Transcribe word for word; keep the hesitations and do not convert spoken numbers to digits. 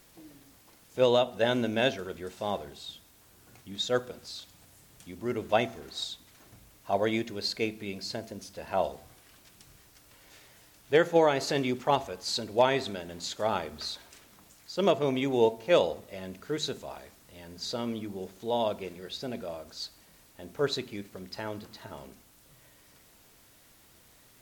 Fill up then the measure of your fathers, you serpents, you brood of vipers. How are you to escape being sentenced to hell? Therefore I send you prophets and wise men and scribes, some of whom you will kill and crucify, and some you will flog in your synagogues and persecute from town to town,